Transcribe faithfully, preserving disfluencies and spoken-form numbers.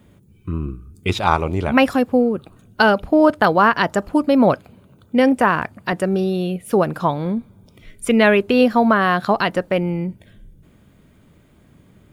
อืม เอช อาร์ เรานี่แหละไม่ค่อยพูดเอ่อพูดแต่ว่าอาจจะพูดไม่หมดเนื่องจากอาจจะมีส่วนของ seniority เข้ามาเขาอาจจะเป็น